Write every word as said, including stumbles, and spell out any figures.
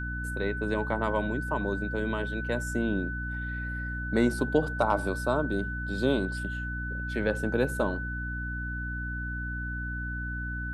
estreitas e é um carnaval muito famoso, então eu imagino que é assim, meio insuportável, sabe? De gente, tive essa impressão.